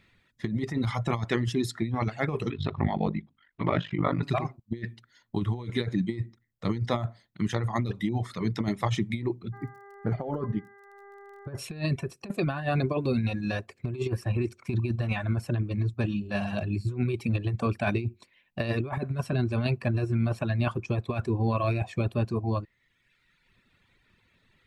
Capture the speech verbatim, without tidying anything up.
في الميتنج، حتى لو هتعمل شير سكرين ولا حاجه وتقعدوا تذاكروا مع بعضيكم. ما بقاش في بقى ان انت تروح صح. البيت وهو يجي لك البيت، طب انت مش عارف عندك ضيوف، طب انت ما ينفعش تجيله الحوارات دي. بس انت تتفق معايا يعني برضو ان التكنولوجيا سهلت كتير جدا، يعني مثلا بالنسبه لل- للزوم ميتنج اللي انت قلت عليه. آه، الواحد مثلا زمان كان لازم مثلا ياخد شويه وقت وهو رايح، شويه وقت وهو